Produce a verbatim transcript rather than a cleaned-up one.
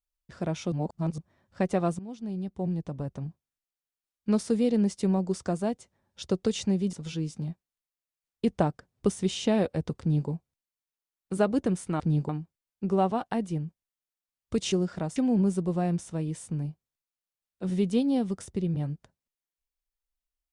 Хорошо мог Ганс, хотя, возможно, и не помнит об этом. Но с уверенностью могу сказать, что точно видел в жизни. Итак, посвящаю эту книгу забытым снам книгам. Глава один. Почему раз ему мы забываем свои сны? Введение в эксперимент.